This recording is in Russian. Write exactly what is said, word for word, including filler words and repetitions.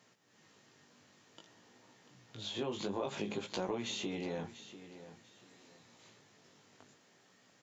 звезды в африке второй серия